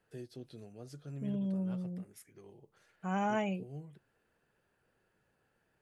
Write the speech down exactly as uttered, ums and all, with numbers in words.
成長というのを間近にう見ることはなかったんん。ですけど、もうはい。これ、